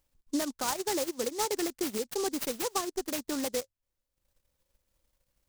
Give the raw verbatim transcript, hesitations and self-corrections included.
நம் காய்களை வெளிநாடுகளுக்கு ஏற்றுமதி செய்ய வாய்ப்பு கிடைத்துள்ளது.